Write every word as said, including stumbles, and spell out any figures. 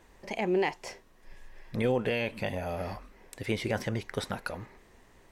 till ämnet. Jo, det kan jag. Det finns ju ganska mycket att snacka om.